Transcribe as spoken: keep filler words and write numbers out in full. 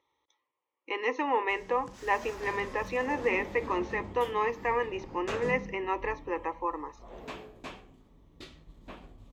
En ese momento, las implementaciones de este concepto no estaban disponibles en otras plataformas.